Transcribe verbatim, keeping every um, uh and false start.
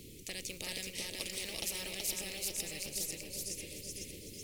teda tím pádem odměnu a zároveň zodpovědnost.